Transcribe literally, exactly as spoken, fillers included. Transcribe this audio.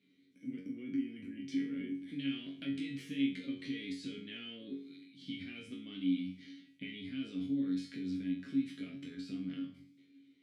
What he agreed to, right? Now, I did think, okay, so now he has the money, and he has a horse, because Van Cleef got there somehow.